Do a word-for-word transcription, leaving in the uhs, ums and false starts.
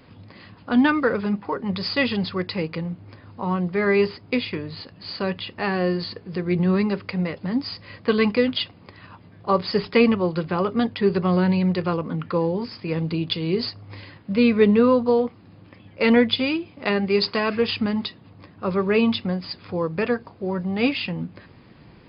A number of important decisions were taken on various issues, such as the renewing of commitments, the linkage of sustainable development to the Millennium Development Goals, the M D Gs, the renewable energy, and the establishment of arrangements for better coordination